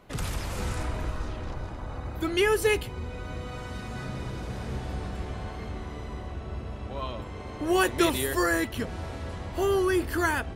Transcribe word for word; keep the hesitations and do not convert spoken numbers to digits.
The music? Whoa. What the frick? Holy crap!